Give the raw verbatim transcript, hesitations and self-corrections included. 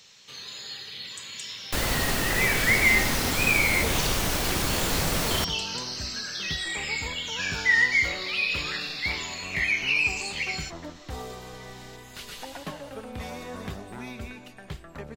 For nearly a week, every